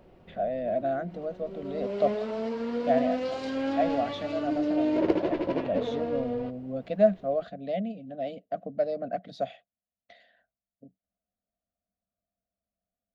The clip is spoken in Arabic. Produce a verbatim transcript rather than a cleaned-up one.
آه، انا عندي هوايات برضه اللي هي الطبخ يعني. ايوه، عشان انا مثلا بحب الجيم وكده، فهو خلاني ان انا ايه اكل بقى دايما اكل صحي.